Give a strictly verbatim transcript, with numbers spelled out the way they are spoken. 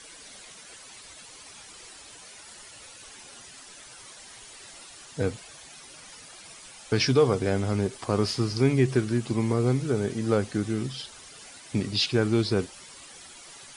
Ya, ve şu da var yani hani parasızlığın getirdiği durumlardan biri hani illa görüyoruz. Hani ilişkilerde özel